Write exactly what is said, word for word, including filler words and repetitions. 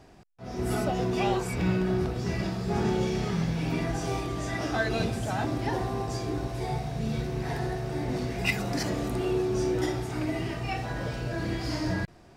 So crazy. Are you going to try? Yeah.